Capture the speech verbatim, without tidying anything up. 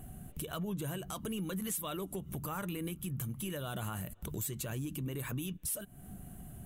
कि अबू जहल अपनी मजलिस वालों को पुकार लेने की धमकी लगा रहा है, तो उसे चाहिए कि मेरे हबीब